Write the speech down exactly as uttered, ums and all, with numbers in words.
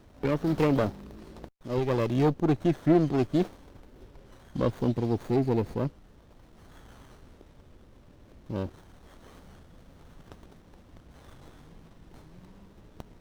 Pensa em trombar. Aí galera, e eu por aqui, firme por aqui, mostrando pra vocês, olha só. Ó.